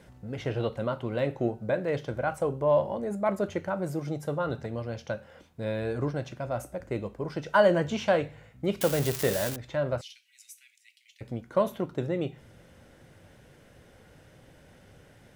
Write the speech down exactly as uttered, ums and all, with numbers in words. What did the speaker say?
Myślę, że do tematu lęku będę jeszcze wracał, bo on jest bardzo ciekawy, zróżnicowany. Tutaj można jeszcze y, różne ciekawe aspekty jego poruszyć, ale na dzisiaj niech to będzie tyle. Chciałem Was szczególnie zostawić z jakimiś takimi konstruktywnymi